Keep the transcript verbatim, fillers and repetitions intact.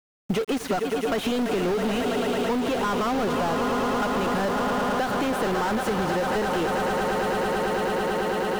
جو اس وقت پشین کے لوگ ہیں ان کے آباء و اجداد اپنے گھر تخت سلمان سے ہجرت کر کے